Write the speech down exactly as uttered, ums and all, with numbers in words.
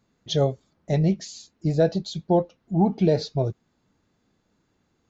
The advantage of N X is that it supports rootless mode.